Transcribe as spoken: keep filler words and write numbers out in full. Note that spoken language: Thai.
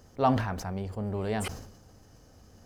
ลองถามสามีคุณดูหรือยัง